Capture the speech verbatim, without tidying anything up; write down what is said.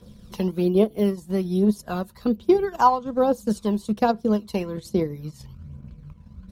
Convenient is the use of computer algebra systems to calculate Taylor series.